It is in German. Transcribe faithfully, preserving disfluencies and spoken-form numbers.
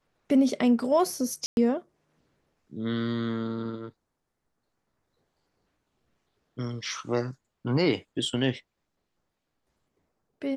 Bin ich ein großes Tier? Mm, mm, schwer. Nee, bist du nicht. Bin